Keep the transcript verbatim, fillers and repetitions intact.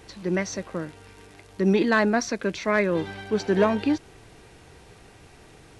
the massacre. The My Lai massacre trial was the longest